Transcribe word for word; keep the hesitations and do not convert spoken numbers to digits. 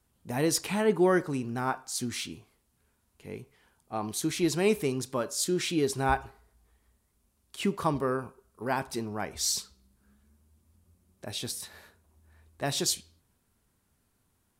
that is categorically not sushi. Okay, um, sushi is many things, but sushi is not cucumber wrapped in rice. That's just, that's just